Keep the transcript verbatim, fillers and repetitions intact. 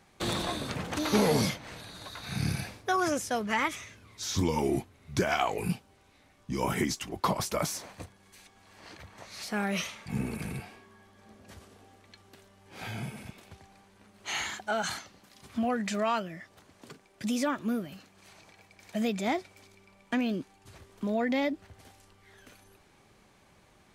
That wasn't so bad. Slow down. Your haste will cost us. Sorry. Mm. Ugh, more Draugr. But these aren't moving. Are they dead? I mean, more dead?